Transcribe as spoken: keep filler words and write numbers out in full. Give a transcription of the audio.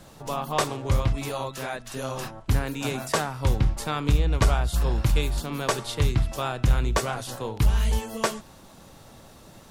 By Harlem World, we all got dough. ninety-eight Tahoe, Tommy and the Roscoe. Case I'm ever chased by Donnie Brasco. Why you